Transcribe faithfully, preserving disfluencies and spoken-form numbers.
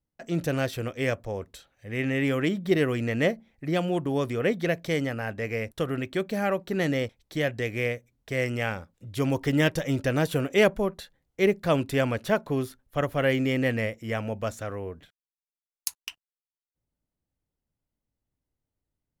International Airport rĩ nĩrĩo rĩingĩrĩro inene rĩa mũndũ wothe ũraingĩra Kenya na ndege tondũ nĩkĩo kĩharo kĩnene kĩa ndege Kenya. Jomo Kenyatta International Airport ĩrĩ kaunti ya Machakos, barabara-inĩ nene ya Mombasa Road.